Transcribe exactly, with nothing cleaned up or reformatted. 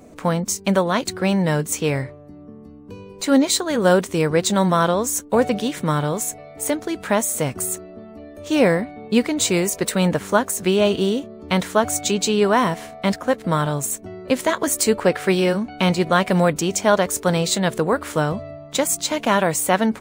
point in the light green nodes here. To initially load the original models or the G I F models, simply press six. Here, you can choose between the Flux V A E and Flux G G U F and Clip models. If that was too quick for you and you'd like a more detailed explanation of the workflow, just check out our seven